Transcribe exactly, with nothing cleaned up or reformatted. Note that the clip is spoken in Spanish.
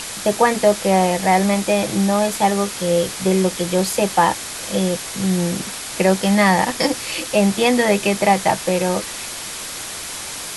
Te cuento que realmente no es algo que de lo que yo sepa, eh, mm, creo que nada. Entiendo de qué trata, pero